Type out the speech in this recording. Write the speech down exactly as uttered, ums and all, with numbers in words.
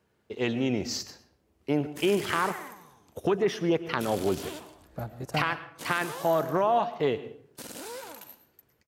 علمی نیست. این این حرف خودش روی یک تناقضه. تنها راه